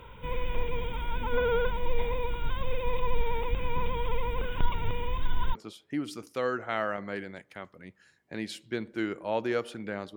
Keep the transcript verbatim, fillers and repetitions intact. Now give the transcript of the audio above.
He was the third hire I made in that company, and he's been through all the ups and downs.